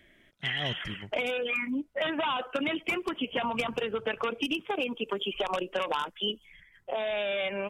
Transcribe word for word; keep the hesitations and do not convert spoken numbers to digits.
Ah, ottimo. Eh, esatto, nel tempo ci siamo, abbiamo preso percorsi differenti, poi ci siamo ritrovati. Eh,